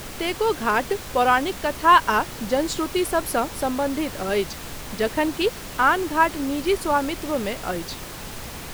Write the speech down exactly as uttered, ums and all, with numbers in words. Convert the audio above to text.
कतेको घाट पौराणिक कथा आ जनश्रुति सबसँ सम्बन्धित अछि, जखन कि आन घाट निजी स्वामित्वमे अछि।